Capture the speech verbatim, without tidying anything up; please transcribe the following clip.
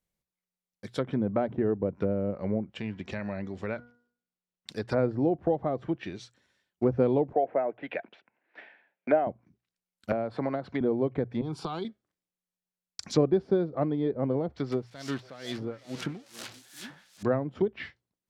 It's tucked in the back here, but uh, I won't change the camera angle for that. It has low profile switches with a low profile keycaps. Now, uh, someone asked me to look at the inside. So this is on the on the left is a standard size uh, Ultimo brown switch.